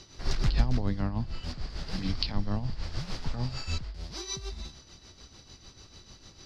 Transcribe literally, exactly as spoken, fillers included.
Cowboy girl. I mean, cowgirl. Girl.